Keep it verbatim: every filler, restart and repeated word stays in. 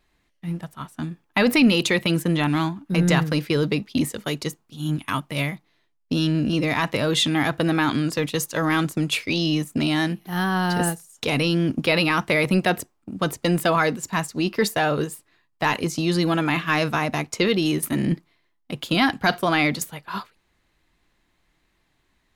I think that's awesome. I would say nature things in general. Mm. I definitely feel a big piece of like just being out there, being either at the ocean or up in the mountains or just around some trees, man. Yes. Just getting getting out there. I think that's what's been so hard this past week or so is that is usually one of my high vibe activities. And I can't. Pretzel and I are just like, oh,